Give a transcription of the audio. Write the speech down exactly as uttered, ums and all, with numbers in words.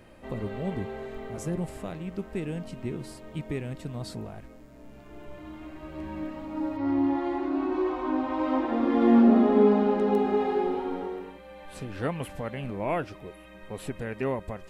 para o mundo, mas eram falidos perante Deus e perante o nosso lar. Sejamos, porém, lógicos. Você perdeu a partida